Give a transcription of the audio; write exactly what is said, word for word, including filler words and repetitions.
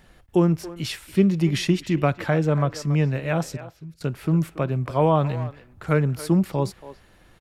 Und ich finde die Geschichte über Kaiser Maximilian der Erste. fünfzehnhundertfünf bei den Brauern in Köln im Zumpfhaus